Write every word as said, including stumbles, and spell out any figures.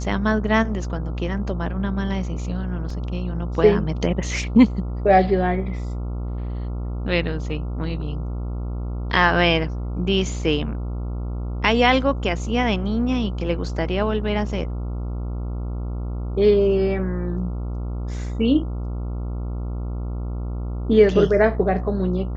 sean más grandes cuando quieran tomar una mala decisión o no sé qué, y uno pueda sí. meterse. Puede ayudarles. Pero sí, muy bien. A ver, dice, ¿hay algo que hacía de niña y que le gustaría volver a hacer? Eh, sí. Y es ¿Qué? volver a jugar con muñecas.